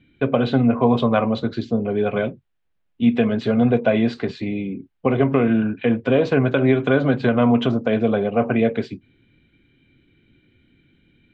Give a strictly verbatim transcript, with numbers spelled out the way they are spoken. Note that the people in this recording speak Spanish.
te parecen en el juego son armas que existen en la vida real y te mencionan detalles que sí, por ejemplo, el, el tres el Metal Gear tres menciona muchos detalles de la Guerra Fría que sí